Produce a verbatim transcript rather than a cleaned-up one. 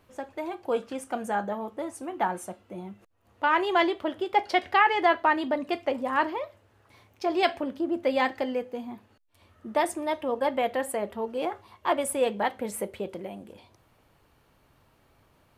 सकते हैं, कोई चीज़ कम ज़्यादा हो तो इसमें डाल सकते हैं। पानी वाली फुल्की का चटकारेदार पानी बनके तैयार है। चलिए अब फुल्की भी तैयार कर लेते हैं। दस मिनट हो गए, बैटर सेट हो गया। अब इसे एक बार फिर से फेंट लेंगे।